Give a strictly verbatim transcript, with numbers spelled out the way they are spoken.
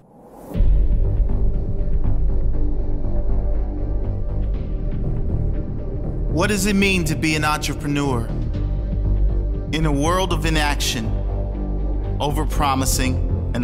What does it mean to be an entrepreneur? In a world of inaction, overpromising,